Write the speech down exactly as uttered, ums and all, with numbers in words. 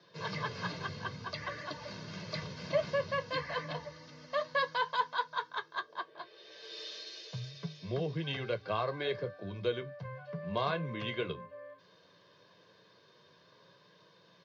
മോഹിനിയുടെ കാർമേഘ കൂന്തലും മാൻമിഴികളും